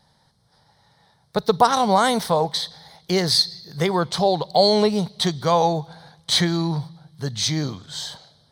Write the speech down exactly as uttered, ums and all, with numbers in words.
But the bottom line, folks, is they were told only to go to the Jews.